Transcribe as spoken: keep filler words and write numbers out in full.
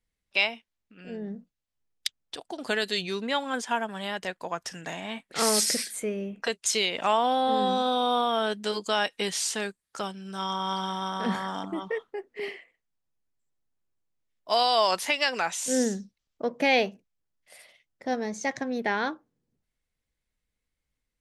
게? 음, 응. 조금 그래도 유명한 사람을 해야 될 것 같은데. 어, 그치. 그치? 응. 어, 누가 있을까나. 어, 생각났어. 응. 오케이. 그러면 시작합니다.